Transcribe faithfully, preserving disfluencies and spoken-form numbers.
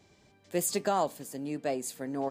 Vista Golf is a new base for North